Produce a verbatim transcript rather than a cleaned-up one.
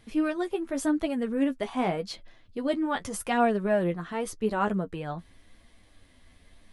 If you were looking for something in the root of the hedge, you wouldn't want to scour the road in a high-speed automobile.